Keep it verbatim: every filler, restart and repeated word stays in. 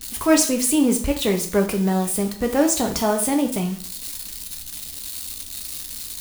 Of course, we've seen his pictures, broke in Millicent, but those don't tell us anything.